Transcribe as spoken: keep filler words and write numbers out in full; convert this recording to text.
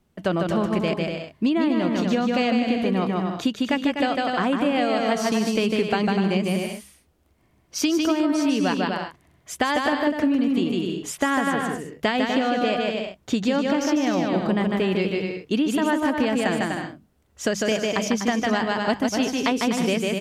とのトークで未来の起業家へ向けてのきっかけとアイデアを発信していく番組です。進行 エムシー はスタートアップコミュニティスターズ代表で起業家支援を行っている入澤拓也さん、そしてアシスタントは私アイシスで